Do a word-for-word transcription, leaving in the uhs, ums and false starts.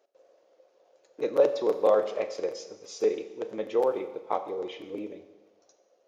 It led to a large exodus of the city, with the majority of the population leaving.